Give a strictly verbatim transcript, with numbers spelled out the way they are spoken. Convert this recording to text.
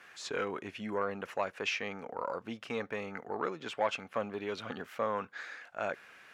So if you are into fly fishing or R V camping or really just watching fun videos on your phone, uh,